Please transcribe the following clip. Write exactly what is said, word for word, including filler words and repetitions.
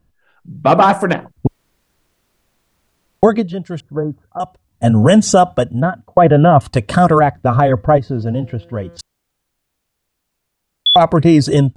Bye-bye for now. Mortgage interest rates up and rents up, but not quite enough to counteract the higher prices and interest rates. Properties in